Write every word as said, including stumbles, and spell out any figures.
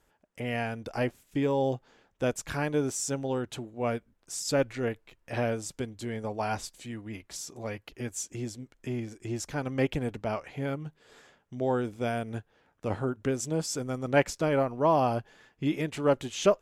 And I feel that's kind of similar to what Cedric has been doing the last few weeks. Like it's he's he's he's kind of making it about him more than the Hurt Business. And then the next night on Raw, he interrupted Sh-